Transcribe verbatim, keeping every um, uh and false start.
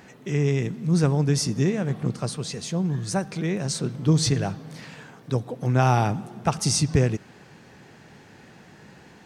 Et nous avons décidé, avec notre association, de nous atteler à ce dossier-là. Donc on a participé à